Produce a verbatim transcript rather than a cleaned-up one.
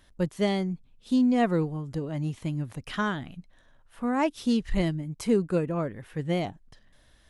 But then he never will do anything of the kind, for I keep him in too good order for that.